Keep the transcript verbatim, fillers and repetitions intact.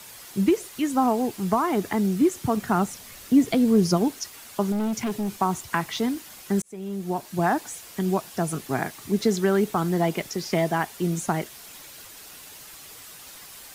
This is the whole vibe, and this podcast is a result of me taking fast action and seeing what works and what doesn't work, which is really fun that I get to share that insight